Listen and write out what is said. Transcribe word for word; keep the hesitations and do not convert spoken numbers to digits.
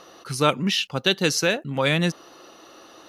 kızartmış patatese mayonez